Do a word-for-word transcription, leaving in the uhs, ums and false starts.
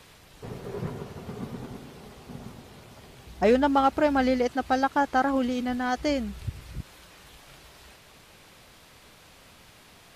Ayun na mga pre, maliliit na palaka. Tara, huliin na natin.